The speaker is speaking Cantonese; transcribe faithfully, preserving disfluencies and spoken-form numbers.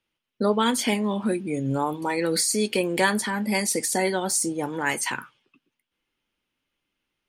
老闆請我去元朗米路斯徑間餐廳食西多士飲奶茶